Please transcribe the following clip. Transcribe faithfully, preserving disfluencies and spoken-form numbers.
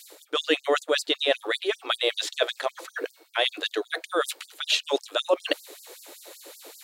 Building Northwest Indiana Radio. My name is Kevin Comfort. I am the Director of Professional Development